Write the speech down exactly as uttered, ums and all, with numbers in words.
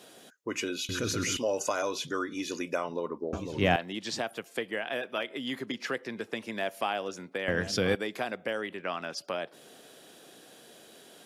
which is because they're small files, very easily downloadable. Yeah, and you just have to figure out, like, you could be tricked into thinking that file isn't there. Yeah. So they kind of buried it on us, but